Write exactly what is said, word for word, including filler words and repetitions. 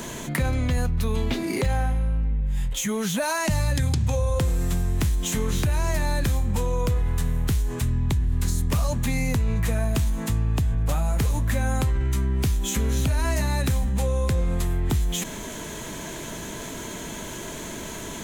комету я. Чужая любовь, чужая любовь, спалпинка по рукам. Чужая любовь.